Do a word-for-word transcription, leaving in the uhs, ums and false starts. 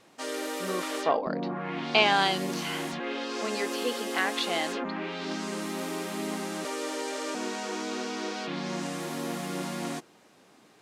move forward. And when you're taking action,